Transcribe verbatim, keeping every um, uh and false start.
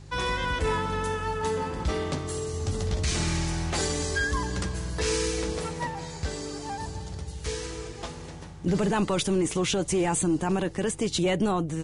Dobar dan, poštovani slušalci, ja sam Tamara Krstić, jedna od